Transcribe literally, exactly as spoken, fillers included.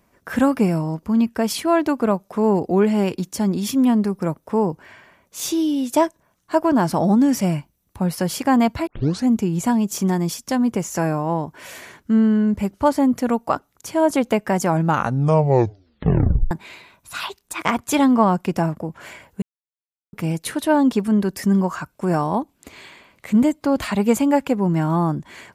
그러게요. 보니까 시월도 그렇고 올해 이천이십 년도 그렇고 시작하고 나서 어느새 벌써 시간의 팔십오 퍼센트 이상이 지나는 시점이 됐어요. 음, 백 퍼센트로 꽉 채워질 때까지 얼마 안 남았. 살짝 아찔한 것 같기도 하고 왜 초조한 기분도 드는 것 같고요. 근데 또 다르게 생각해보면